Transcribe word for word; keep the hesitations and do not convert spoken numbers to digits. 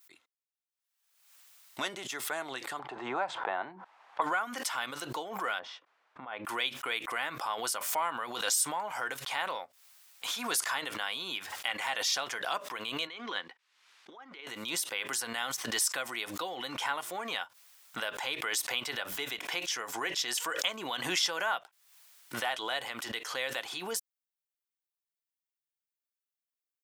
When did your family come to the U S, Ben? Around the time of the gold rush. My great-great-grandpa was a farmer with a small herd of cattle. He was kind of naive and had a sheltered upbringing in England. One day the newspapers announced the discovery of gold in California. The papers painted a vivid picture of riches for anyone who showed up. That led him to declare that he was